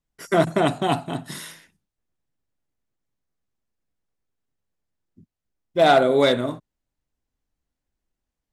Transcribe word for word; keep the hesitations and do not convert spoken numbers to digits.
Claro, bueno.